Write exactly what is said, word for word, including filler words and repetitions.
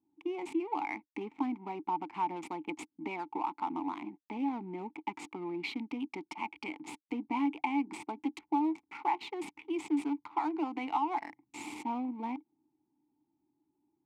Be as you are. They find ripe avocados like it's their guac on the line. They are milk expiration date detectives. They bag eggs like the twelve precious pieces of cargo they are. So let